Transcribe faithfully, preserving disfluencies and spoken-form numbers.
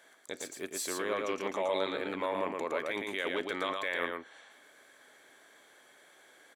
It's it's a real judgment call in, in the moment, but I think yeah, with the knockdown,